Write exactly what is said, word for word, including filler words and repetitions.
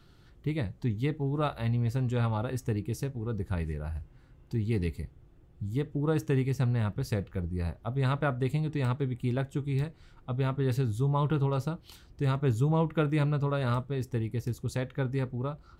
ठीक है। तो ये पूरा एनिमेशन जो है हमारा इस तरीके से पूरा दिखाई दे रहा है। तो ये देखें, ये पूरा इस तरीके से हमने यहाँ पे सेट कर दिया है। अब यहाँ पे आप देखेंगे तो यहाँ पे भी की लग चुकी है। अब यहाँ पे जैसे जूम आउट है थोड़ा सा, तो यहाँ पे जूम आउट कर दिया हमने थोड़ा, यहाँ पे इस तरीके से इसको सेट कर दिया पूरा।